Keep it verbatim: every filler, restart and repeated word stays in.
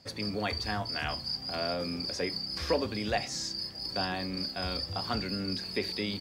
It's been wiped out now, um, I say probably less than uh, one hundred fifty